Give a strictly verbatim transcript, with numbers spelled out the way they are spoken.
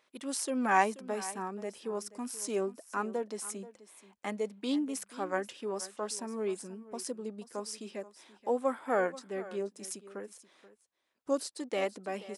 It was surmised by some that he was concealed under the seat and that being discovered he was for some reason, possibly because he had overheard their guilty secrets, put to death by his